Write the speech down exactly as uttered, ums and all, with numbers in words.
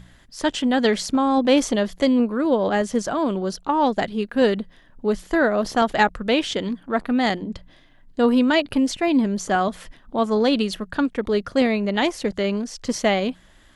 Such another small basin of thin gruel as his own was all that he could, with thorough self-approbation, recommend, though he might constrain himself, while the ladies were comfortably clearing the nicer things, to say,